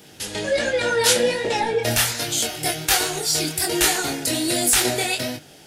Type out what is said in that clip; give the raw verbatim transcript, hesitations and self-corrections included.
쉽다 또 싫다며 뒤에서 내